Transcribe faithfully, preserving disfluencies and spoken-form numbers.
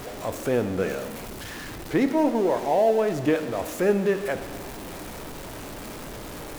offend them. People who are always getting offended at